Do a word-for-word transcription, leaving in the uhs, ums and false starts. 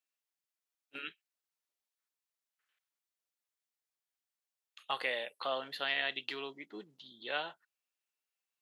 Mhm. Oke, kalau misalnya di geologi itu dia